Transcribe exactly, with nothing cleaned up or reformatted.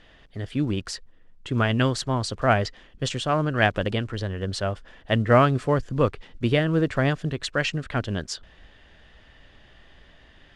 In a few weeks, to my no small surprise, Mister Solomon Rapid again presented himself, and drawing forth the book, began with a triumphant expression of countenance.